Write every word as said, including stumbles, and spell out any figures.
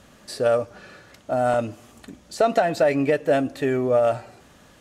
So um, sometimes I can get them to uh,